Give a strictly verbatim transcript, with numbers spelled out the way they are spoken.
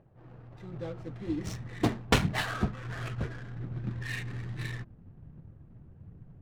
Two ducks apiece.